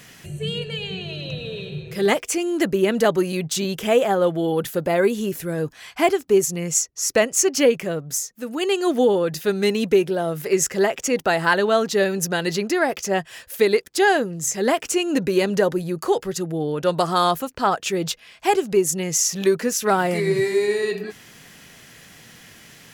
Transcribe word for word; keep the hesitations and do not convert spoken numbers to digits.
Collecting the B M W G K L Award for Berry Heathrow, Head of Business, Spencer Jacobs. The winning award for Mini Big Love is collected by Halliwell Jones Managing Director, Philip Jones. Collecting the B M W Corporate Award on behalf of Partridge, Head of Business, Lucas Ryan. Good.